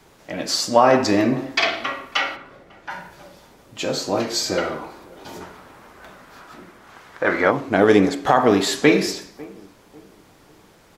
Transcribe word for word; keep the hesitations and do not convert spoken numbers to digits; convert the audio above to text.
And it slides in just like so. There we go. Now everything is properly spaced.